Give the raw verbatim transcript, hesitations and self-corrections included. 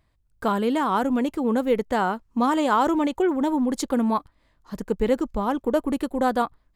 காலைல ஆறு மணிக்கு உணவு எடுத்தா மாலை ஆறு மணிக்குள் உணவு முடிச்சுக்கணுமாம். அதுக்கு பிறகு பால் கூட குடிக்கக் கூடாதாம்.